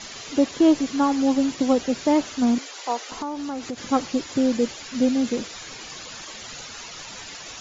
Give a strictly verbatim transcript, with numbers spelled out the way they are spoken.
The case is now moving towards assessment of how much the club should pay the damages.